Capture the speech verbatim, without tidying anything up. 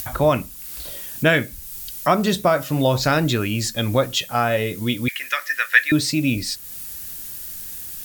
back on. Now, I'm just back from Los Angeles, in which I we, we conducted a video series